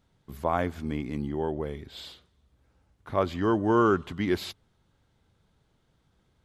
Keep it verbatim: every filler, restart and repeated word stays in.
Revive me in your ways. Cause your word to be established